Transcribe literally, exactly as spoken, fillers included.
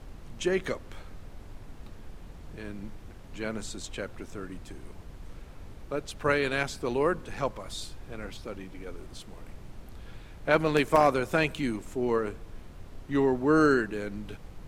Jacob in Genesis chapter thirty-two. Let's pray and ask the Lord to help us in our study together this morning. Heavenly Father, thank you for your word and